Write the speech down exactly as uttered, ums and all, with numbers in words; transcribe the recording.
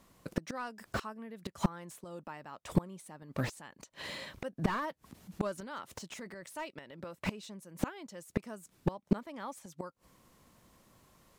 With the drug, cognitive decline slowed by about twenty-seven percent. But that was enough to trigger excitement in both patients and scientists because, well, nothing else has worked